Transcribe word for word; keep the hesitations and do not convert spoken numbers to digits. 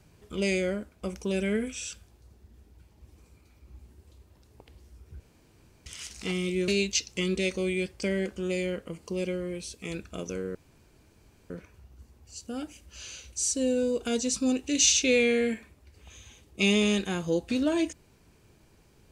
layer of glitters. And you page indigo your third layer of glitters and other stuff. So I just wanted to share, and I hope you like